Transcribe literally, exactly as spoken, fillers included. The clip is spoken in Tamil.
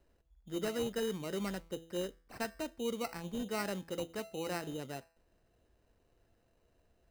விதவைகள் மறுமணத்துக்கு சட்டப்பூர்வ அங்கீகாரம் கிடைக்க போராடியவர்.